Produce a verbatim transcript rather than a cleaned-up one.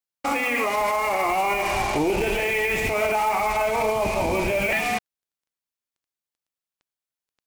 उजलेश्वराय muzzle